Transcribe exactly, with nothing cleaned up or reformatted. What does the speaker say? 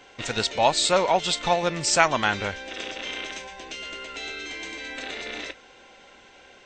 for this boss, so I'll just call him Salamander.